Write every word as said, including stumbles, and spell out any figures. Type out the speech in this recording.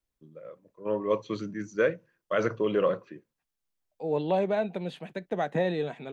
المكرونه بالوايت صوص دي ازاي، وعايزك تقول لي رايك فيها. والله بقى انت مش محتاج تبعتها لي، احنا